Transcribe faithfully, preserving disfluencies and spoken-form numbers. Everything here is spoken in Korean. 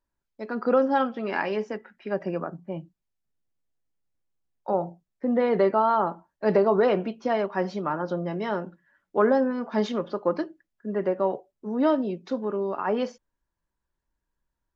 약간 그런 사람 중에 아이에스에프피가 되게 많대. 어. 근데 내가, 내가 왜 엠비티아이에 관심이 많아졌냐면, 원래는 관심이 없었거든? 근데 내가 우연히 유튜브로 아이에스